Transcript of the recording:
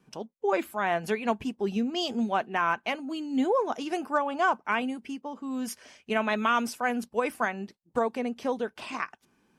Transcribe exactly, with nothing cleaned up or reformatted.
boyfriends or, you know, people you meet and whatnot. And we knew a lot, even growing up, I knew people whose, you know, my mom's friend's boyfriend broke in and killed her cat.